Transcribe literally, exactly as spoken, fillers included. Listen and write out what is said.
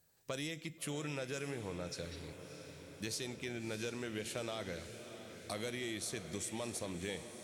पर यह कि चोर नज़र में होना चाहिए। जैसे इनकी नज़र में व्यसन आ गया, अगर ये इसे दुश्मन समझें